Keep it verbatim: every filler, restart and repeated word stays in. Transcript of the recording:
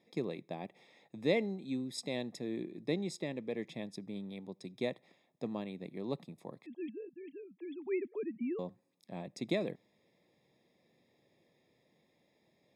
articulate that, then you stand to then you stand a better chance of being able to get the money that you're looking for. There's a, there's a, there's a way to put a deal uh, together.